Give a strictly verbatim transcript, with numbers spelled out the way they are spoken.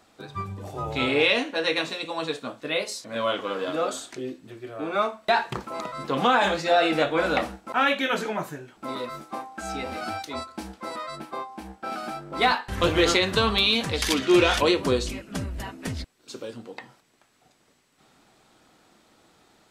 ¿Qué? Espérate, que no sé ni cómo es esto. tres, me da igual el color ya. dos, sí, yo quiero... uno, ya. Toma, hemos ido ahí de acuerdo. Ay, que no sé cómo hacerlo. diez, siete, cinco. Ya. Os presento mi escultura. Oye, pues... se parece un poco.